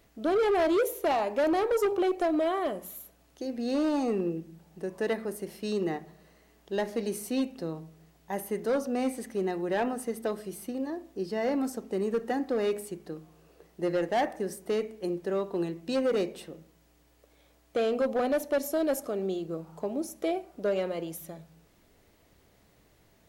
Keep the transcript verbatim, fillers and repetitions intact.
Dona Marisa, ganamos un pleito más. ¡Qué bien, doctora Josefina! La felicito. Hace dos meses que inauguramos esta oficina y ya hemos obtenido tanto éxito. De verdad que usted entró con el pie derecho. Tengo buenas personas conmigo, como usted, doña Marisa.